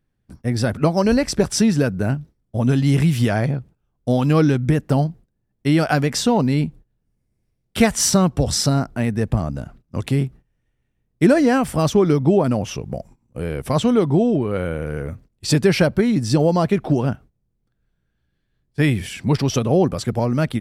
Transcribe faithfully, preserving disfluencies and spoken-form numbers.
Exact. Donc, on a l'expertise là-dedans. On a les rivières. On a le béton. Et avec ça, on est quatre cents pour cent indépendant. OK? Et là, hier, François Legault annonce ça. Bon, euh, François Legault, euh, il s'est échappé. Il dit, on va manquer de courant. Tu sais, moi, je trouve ça drôle parce que probablement qu'il